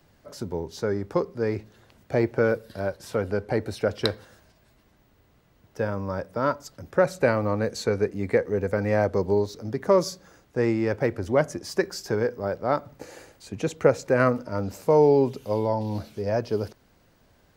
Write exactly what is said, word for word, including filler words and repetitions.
Flexible, so you put the paper, uh, sorry, the paper stretcher down like that and press down on it so that you get rid of any air bubbles, and because the uh, paper's wet it sticks to it like that, so just press down and fold along the edge a little.